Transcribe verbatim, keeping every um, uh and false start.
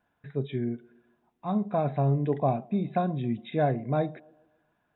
テスト中。アンカーサウンドカー ピーさんじゅういちアイ マイク